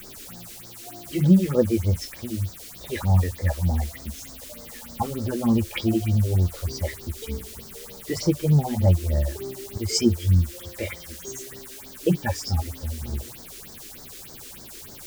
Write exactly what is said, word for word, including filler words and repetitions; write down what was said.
du livre des esprits qui rend le cœur moins triste, en nous donnant les clés d'une autre certitude, de ces témoins d'ailleurs, de ces vies qui persistent, effaçant les tombeaux.